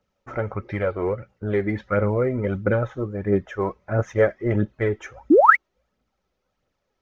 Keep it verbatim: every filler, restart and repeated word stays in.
Un francotirador le disparó en el brazo derecho hacia el pecho.